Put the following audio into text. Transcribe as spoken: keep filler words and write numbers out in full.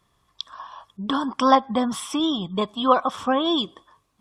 Don't let them see that you are afraid.